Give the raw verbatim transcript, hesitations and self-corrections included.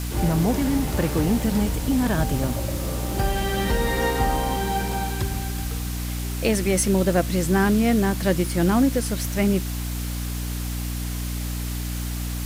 Na mobilen, preko internet in na radio. Ес Би Ес им одава признание на традиционалните собствени